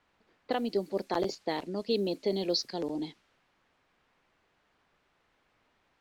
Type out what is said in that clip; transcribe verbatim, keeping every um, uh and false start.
tramite un portale esterno che immette nello scalone.